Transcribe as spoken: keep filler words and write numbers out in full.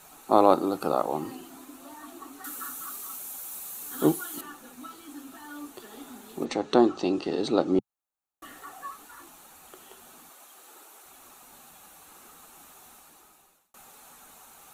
I like the look of that one. Ooh. Which I don't think it is. Let me.